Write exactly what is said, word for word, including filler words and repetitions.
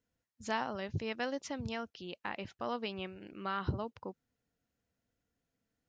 Záliv je velice mělký a i v polovině má hloubku